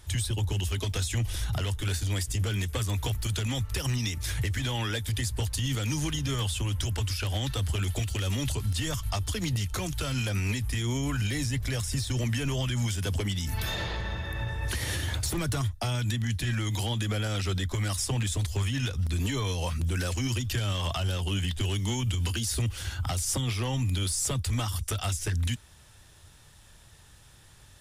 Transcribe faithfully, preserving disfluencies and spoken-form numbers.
ces records de fréquentation alors que la saison estivale n'est pas encore totalement terminée. Et puis dans l'actualité sportive, un nouveau leader sur le Tour Poitou-Charentes après le contre-la-montre d'hier après-midi. Quant à la météo, les éclaircies seront bien au rendez-vous cet après-midi. Ce matin a débuté le grand déballage des commerçants du centre-ville de Niort, de la rue Ricard à la rue Victor Hugo, de Brisson à Saint-Jean, de Sainte-Marthe à celle du